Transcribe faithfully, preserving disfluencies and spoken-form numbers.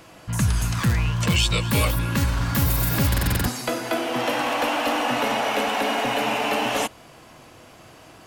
Push the button.